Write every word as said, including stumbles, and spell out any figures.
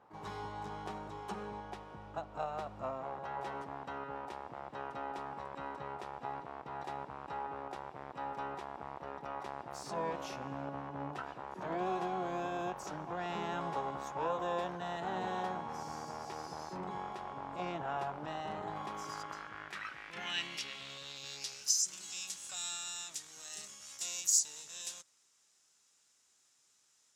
Ah, ah, ah. Searching through the roots and brambles, wilderness in our midst. One day, sleeping far away, a civil